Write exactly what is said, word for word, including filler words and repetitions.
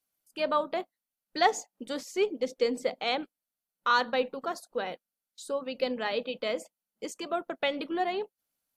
इसके अबाउट है, प्लस जो सी डिस्टेंस है एम आर बाई टू का square, so we can write it as, इसके अबाउट परपेंडिकुलर है,